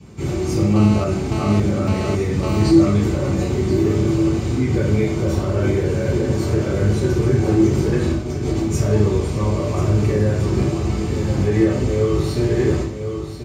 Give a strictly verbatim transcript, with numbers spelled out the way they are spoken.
सम्मान हासिल कराने के लिए नॉलेज हासिल कराने के लिए पूरी तकनीक का सहारा लिया जाएगा। इसके कारण से पूरी तरीके से सारी व्यवस्थाओं का पालन किया जाए। मेरी अपनी ओर से